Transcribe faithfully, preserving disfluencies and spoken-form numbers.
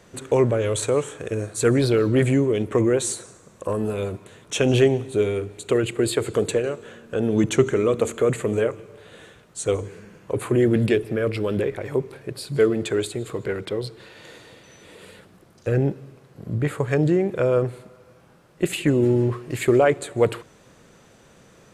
All by yourself. Uh, there is a review in progress on uh, changing the storage policy of a container, and we took a lot of code from there. So hopefully we'll get merged one day, I hope. It's very interesting for operators. And before ending, uh, if you if you liked what